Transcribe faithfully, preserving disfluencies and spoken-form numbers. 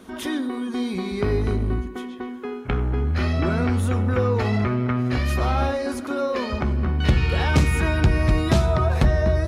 to the edge. Winds are blowing, fires glow, dancing in your head.